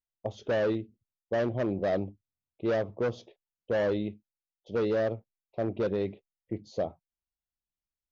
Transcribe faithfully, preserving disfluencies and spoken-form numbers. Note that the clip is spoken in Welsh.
osgoi, Blaenhonddan, Gaeafgwsg, doi, dreier, Llangurig, pitsa.